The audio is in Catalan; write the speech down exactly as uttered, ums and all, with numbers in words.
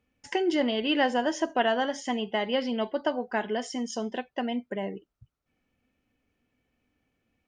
El cas que en generi les ha de separar de les sanitàries i no pot abocar-les sense un tractament previ.